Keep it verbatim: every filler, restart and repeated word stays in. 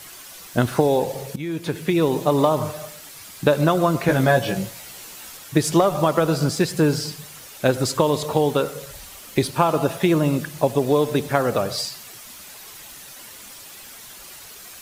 and for you to feel a love that no one can imagine. This love, my brothers and sisters, as the scholars called it, is part of the feeling of the worldly paradise.